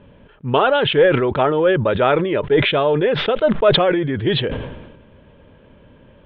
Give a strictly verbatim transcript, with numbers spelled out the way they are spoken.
મારા શેર રોકાણોએ બજારની અપેક્ષાઓને સતત પછાડી દીધી છે.